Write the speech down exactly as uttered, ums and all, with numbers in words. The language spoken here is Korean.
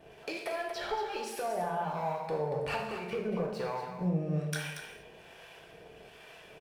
일단 처음에 있어야 어, 또 단골이 되는 거죠. 음.